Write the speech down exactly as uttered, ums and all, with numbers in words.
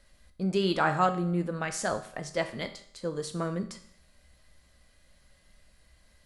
Indeed, I hardly knew them myself as definite till this moment.